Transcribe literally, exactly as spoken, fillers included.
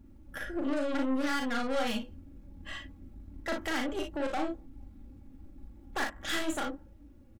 คือมึงมันยากนะเว้ยกับการที่กูต้องตัดใครสัก